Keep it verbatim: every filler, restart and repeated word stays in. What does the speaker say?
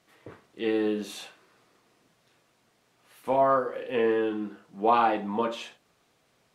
is far and wide much